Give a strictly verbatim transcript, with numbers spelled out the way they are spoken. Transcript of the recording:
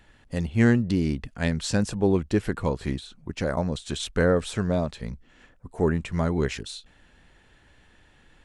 And here indeed I am sensible of difficulties which I almost despair of surmounting according to my wishes.